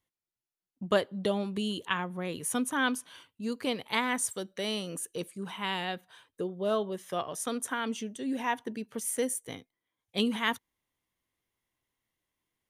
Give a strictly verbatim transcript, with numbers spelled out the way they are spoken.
but don't be irate. Sometimes you can ask for things if you have the wherewithal. Sometimes you do, you have to be persistent and you have